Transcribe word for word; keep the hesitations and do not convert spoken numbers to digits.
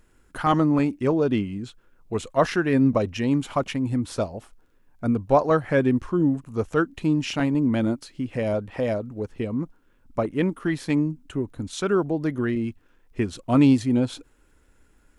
commonly ill at ease, was ushered in by James Hutching himself, and the butler had improved the thirteen shining minutes he had had with him by increasing to a considerable degree his uneasiness